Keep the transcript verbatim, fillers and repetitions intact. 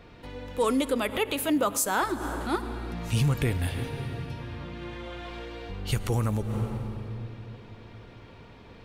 பொண்ணுக்கு மட்டும் டிஃபன் பாக்ஸா? நீ மட்டும் என்ன, எப்போ நம்ம